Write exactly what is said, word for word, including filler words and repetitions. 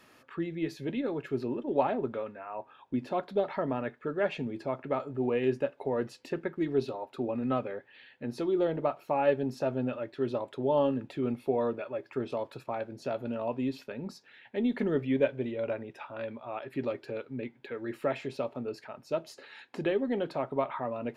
Previous video, which was a little while ago now, we talked about harmonic progression. We talked about the ways that chords typically resolve to one another. And so we learned about five and seven that like to resolve to one, and two and four that like to resolve to five and seven, and all these things. And you can review that video at any time uh, if you'd like to make to refresh yourself on those concepts. Today we're going to talk about harmonic